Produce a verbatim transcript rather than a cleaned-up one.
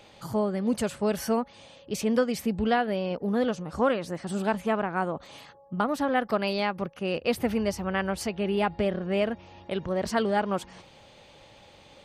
de mucho esfuerzo y siendo discípula de uno de los mejores, de Jesús García Bragado. Vamos a hablar con ella porque este fin de semana no se quería perder el poder saludarnos.